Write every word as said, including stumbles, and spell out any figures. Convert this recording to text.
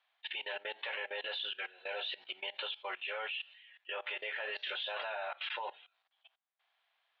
Finalmente revela sus verdaderos sentimientos por George, lo que deja destrozada a Phoebe.